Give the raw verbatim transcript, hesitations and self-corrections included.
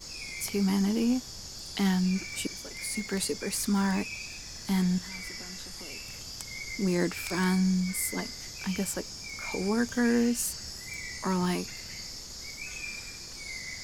humanity, and she's like super, super smart and has a bunch of like weird friends, like I guess like co-workers or like